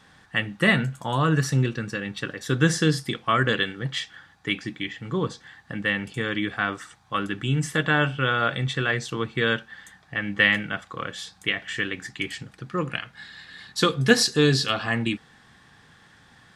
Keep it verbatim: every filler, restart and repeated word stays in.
And then all the singletons are initialized. So this is the order in which the execution goes. And then here you have all the beans that are uh, initialized over here. And then, of course, the actual execution of the program. So this is a handy